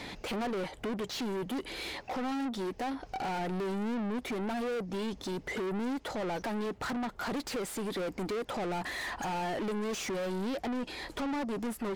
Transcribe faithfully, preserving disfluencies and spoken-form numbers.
탱알에 두두 치유두 코랑기다 레니 무투 나요 디기 페미 토라 강에 파마 카르체시레 딘데 토라 링이 슈에이 아니 토마 비즈니스